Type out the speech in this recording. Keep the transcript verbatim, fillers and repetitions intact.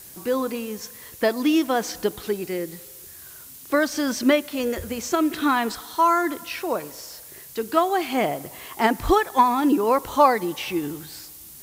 abilities that leave us depleted, versus making the sometimes hard choice to go ahead and put on your party shoes